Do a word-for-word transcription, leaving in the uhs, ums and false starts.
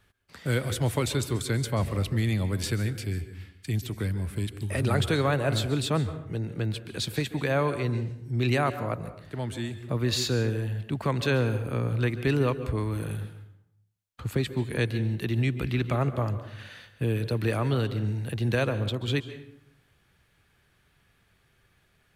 Øh, og så må folk selv stå til ansvar for deres mening, og hvad de sender ind til, til Instagram og Facebook. Ja, et langt stykke af vejen er det selvfølgelig sådan, men, men altså, Facebook er jo en milliardforretning. Det må man sige. Og hvis øh, du kommer til at, at lægge et billede op på, øh, på Facebook af din, af din nye lille barnebarn, øh, der bliver ammet af din, af din datter, man så kunne se